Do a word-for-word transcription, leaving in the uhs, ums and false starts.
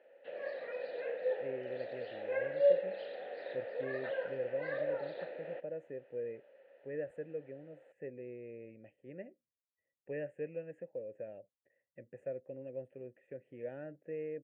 eh, de la creatividad de nosotros, porque de verdad uno tiene tantas cosas para hacer, puede, puede hacer lo que uno se le imagine, puede hacerlo en ese juego, o sea, empezar con una construcción gigante,